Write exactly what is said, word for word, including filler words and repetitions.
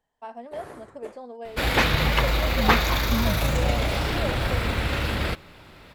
吧，反正没有什么特别重的味道。